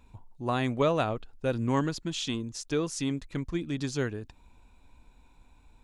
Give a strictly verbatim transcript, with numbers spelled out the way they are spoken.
Lying well out, that enormous machine still seemed completely deserted.